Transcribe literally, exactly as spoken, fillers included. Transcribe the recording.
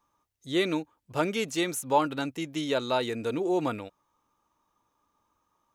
ಏನು ಭಂಗಿ James bond ನಂತಿದ್ದೀಯಲ್ಲಾ ಎಂದನು ಓಮನು.